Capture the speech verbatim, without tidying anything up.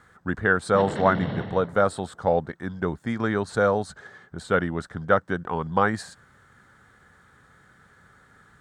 repair cells lining the blood vessels called the endothelial cells. The study was conducted on mice.